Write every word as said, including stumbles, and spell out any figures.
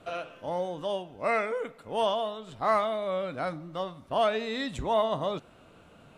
Oh, the work was hard and the voyage was